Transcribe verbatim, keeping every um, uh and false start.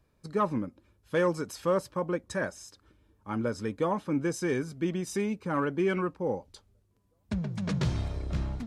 government fails its first public test. I'm Leslie Goff, and this is B B C Caribbean Report.